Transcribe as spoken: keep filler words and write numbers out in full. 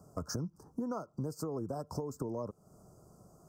You're not necessarily that close to a lot of